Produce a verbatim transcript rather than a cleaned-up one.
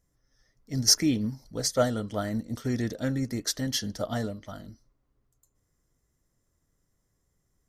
In the scheme, West Island Line included only the extension to Island Line.